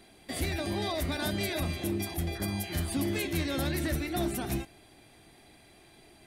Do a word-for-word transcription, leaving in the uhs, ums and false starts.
Cielo, Hugo para mí, su piqui de Odalisa Espinosa.